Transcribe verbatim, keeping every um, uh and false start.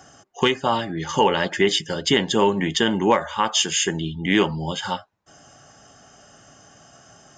挥发与后来崛起的建州女真努尔哈赤势力屡有摩擦。